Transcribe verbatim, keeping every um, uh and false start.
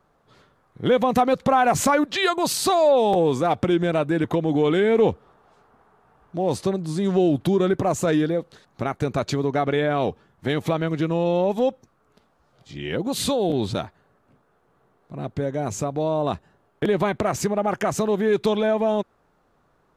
Levantamento para a área, sai o Diego Souza, a primeira dele como goleiro. Mostrando desenvoltura ali para sair, ele para a tentativa do Gabriel. Vem o Flamengo de novo. Diego Souza para pegar essa bola. Ele vai para cima da marcação do Vitor, levanta.